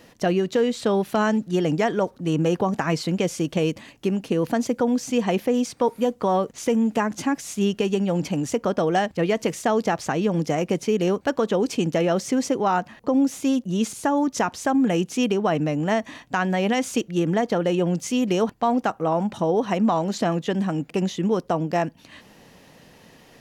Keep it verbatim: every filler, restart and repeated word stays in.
就要追溯翻二零一六年美國大選嘅時期，劍橋分析公司喺 Facebook 一個性格測試嘅應用程式嗰度咧，就一直收集使用者嘅資料。不過早前就有消息話，公司以收集心理資料為名咧，但係咧涉嫌咧就利用資料幫特朗普喺網上進行競選活動嘅。